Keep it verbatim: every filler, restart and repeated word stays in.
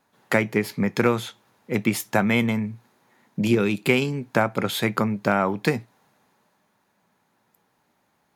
caites metros epistamenen dioikein ta prosekon ta aute.